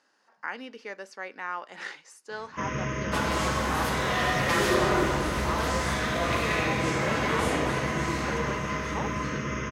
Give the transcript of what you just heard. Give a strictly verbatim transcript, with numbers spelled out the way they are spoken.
I need to hear this right now, and I still have that feeling.